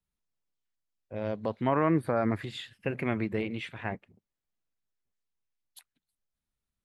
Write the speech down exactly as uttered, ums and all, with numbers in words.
أه بتمرن، فمفيش السلك ما بيضايقنيش في حاجة.